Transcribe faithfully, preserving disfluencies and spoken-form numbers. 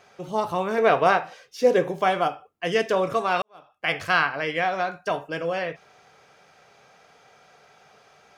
คือพ่อเขาแม่งแบบว่าเชื่อเดี๋ยวกูไปแบบไอ้เหี้ยโจรเข้ามาก็แบบแต่งข่าอะไรอย่างเงี้ยแล้วจบเลยนะเว้ย